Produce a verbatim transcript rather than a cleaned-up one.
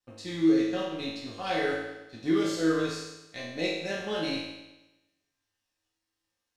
to a company to hire to do a service and make them money,